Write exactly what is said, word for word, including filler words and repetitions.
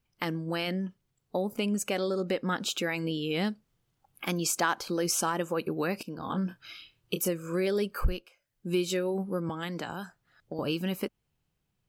And when all things get a little bit much during the year and you start to lose sight of what you're working on, it's a really quick visual reminder, or even if it's